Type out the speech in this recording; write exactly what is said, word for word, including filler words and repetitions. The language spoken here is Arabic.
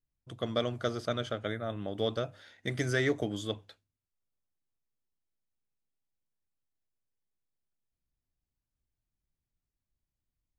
كان بقالهم كذا سنة شغالين على الموضوع ده، يمكن زيكم بالظبط.